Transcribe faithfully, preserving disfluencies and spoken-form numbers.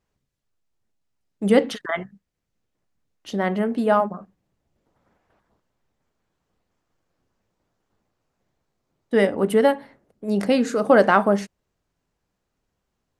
你觉得指南指南针必要吗？对，我觉得你可以说，或者打火石。